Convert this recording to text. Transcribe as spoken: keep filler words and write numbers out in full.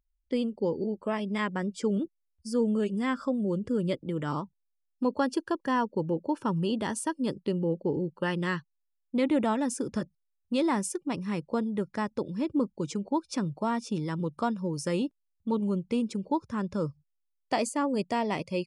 tin của Ukraine bắn trúng, dù người Nga không muốn thừa nhận điều đó. Một quan chức cấp cao của Bộ Quốc phòng Mỹ đã xác nhận tuyên bố của Ukraine. Nếu điều đó là sự thật, nghĩa là sức mạnh hải quân được ca tụng hết mực của Trung Quốc chẳng qua chỉ là một con hồ giấy, một nguồn tin Trung Quốc than thở. Tại sao người ta lại thấy